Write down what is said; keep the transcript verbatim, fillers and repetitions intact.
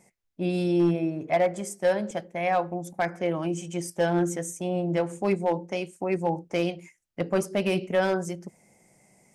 e era distante até alguns quarteirões de distância, assim, eu fui, voltei, fui, voltei, depois peguei trânsito,